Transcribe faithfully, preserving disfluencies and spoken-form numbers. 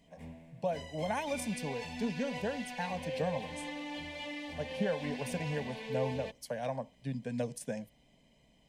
But when I listen to it, dude, you're a very talented journalist. Like here, we, we're sitting here with no notes, right? I don't want to do the notes thing.